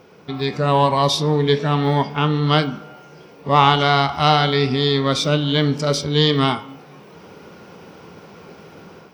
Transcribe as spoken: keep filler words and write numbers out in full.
عبدك ورسولك محمد وعلى آله وسلم تسليما.